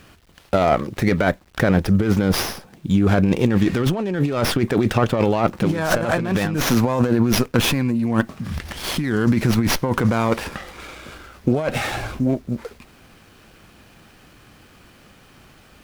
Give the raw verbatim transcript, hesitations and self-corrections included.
um, to get back kind of to business, you had an interview. There was one interview last week that we talked about a lot. That yeah, we set up I in mentioned advance. This as well, that it was a shame that you weren't here because we spoke about what... W-